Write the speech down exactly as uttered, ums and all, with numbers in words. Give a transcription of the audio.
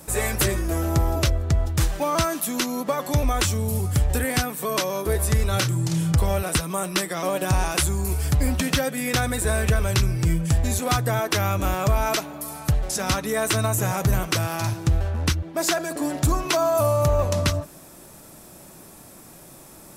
Same thing no. One, two, buckle my shoe. Three and four, waiting I do. Call as a man, make a order zoo. Into Jabi, I miss a German. This what I got my waba. Sadias and a sabramba. Masame kuntumbo.